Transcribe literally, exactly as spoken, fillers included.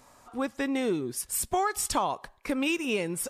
With the news, sports talk, comedians,